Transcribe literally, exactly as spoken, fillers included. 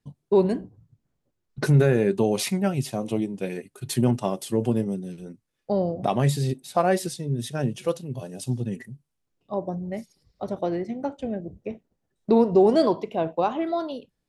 너는? 근데 너 식량이 제한적인데 그 두 명 다 들어보내면은 어, 남아있을, 수- 살아있을 수 있는 시간이 줄어드는 거 아니야? 삼분의 일로? 어, 맞네. 아, 잠깐, 내 생각 좀 해볼게. 너, 너는 어떻게 할 거야? 할머니,